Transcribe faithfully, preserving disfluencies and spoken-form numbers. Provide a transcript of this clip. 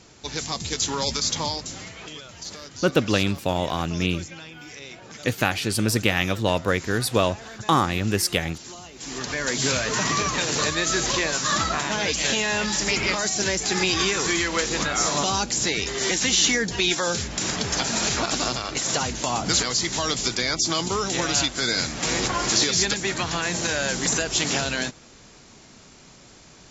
Hip-hop kids who are all this tall. Let the blame fall on me. If fascism is a gang of lawbreakers, well, I am this gang. You were very good. And this is Kim. Hi, Kim. Nice to meet you. Carson, nice to meet you. Who you're with in this? Foxy. Is this sheared beaver? It's dyed fox. Now, is he part of the dance number? Yeah. Where does he fit in? Is he He's going to be behind the reception counter.